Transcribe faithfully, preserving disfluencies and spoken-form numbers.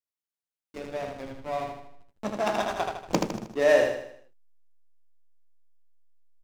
Yeah, man, I'm wrong. Yes.